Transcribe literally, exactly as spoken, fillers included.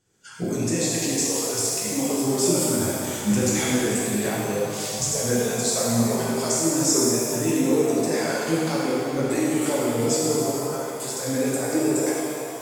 وإنتاج أكل بلاستيكي مخلط بصنف منها مثل الحملات اللي عندها استعداد أنها تستعمل مرة واحدة وخاصة السوداء، هذه المواد نتاعها غير قابلة مبدئيا غير قابلة للغسل في استعمالات عديدة تحت.